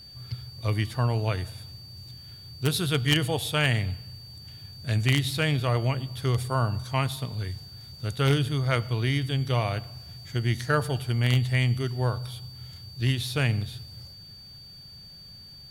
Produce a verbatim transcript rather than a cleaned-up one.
of eternal life. This is a beautiful saying, and these things I want to affirm constantly, that those who have believed in God should be careful to maintain good works. These things